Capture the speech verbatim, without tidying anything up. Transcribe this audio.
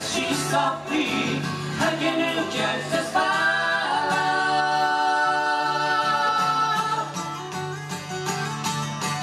She's softly hugging him just as